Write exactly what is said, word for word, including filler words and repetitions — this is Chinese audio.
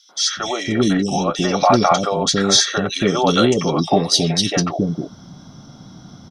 是位于美国内华达州城市雷诺的一座空心建筑。